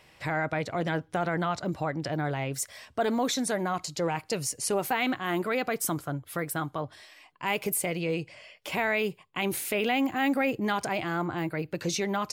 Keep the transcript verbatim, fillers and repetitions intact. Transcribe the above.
care about or that are not important in our lives. But emotions are not directives. So if I'm angry about something, for example, I could say to you, Kerry, I'm feeling angry, not I am angry, because you're not